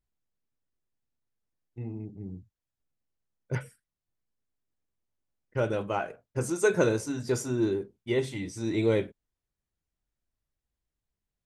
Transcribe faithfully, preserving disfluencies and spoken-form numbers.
嗯嗯嗯，可能吧。可是这可能是就是，也许是因为